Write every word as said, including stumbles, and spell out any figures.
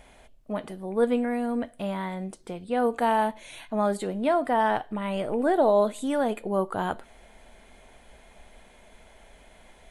went to the living room and did yoga. And while I was doing yoga, my little, he like woke up